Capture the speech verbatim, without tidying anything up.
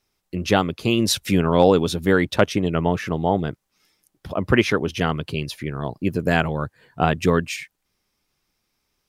in John McCain's funeral, it was a very touching and emotional moment. I'm pretty sure it was John McCain's funeral, either that or uh, George